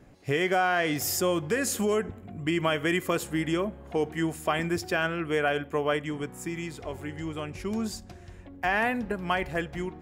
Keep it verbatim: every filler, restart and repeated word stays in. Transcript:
Hey guys, so this would be my very first video. Hope you find this channel where I will provide you with series of reviews on shoes and might help you